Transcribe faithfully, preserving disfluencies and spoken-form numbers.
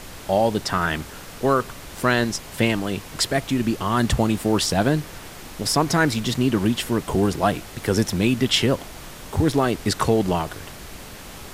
all the time. Work, friends, family expect you to be on twenty-four seven. Well, sometimes you just need to reach for a Coors Light because it's made to chill. Coors Light is cold lagered.